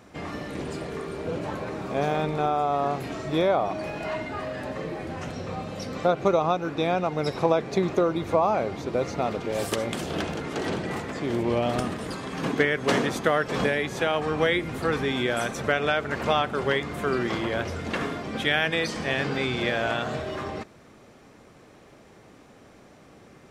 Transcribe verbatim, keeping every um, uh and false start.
And uh, yeah, if I put a hundred down, I'm going to collect two thirty-five, so that's not a bad way to uh, bad way to start the day. So we're waiting for the. Uh, it's about eleven o'clock. We're waiting for the uh, Janet and the. Uh,